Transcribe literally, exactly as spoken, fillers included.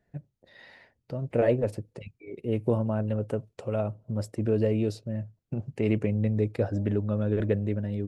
तो हम ट्राई कर सकते हैं कि एक वो हमारे मतलब थोड़ा मस्ती भी हो जाएगी उसमें तेरी पेंटिंग देख के हंस भी लूंगा मैं अगर गंदी बनाई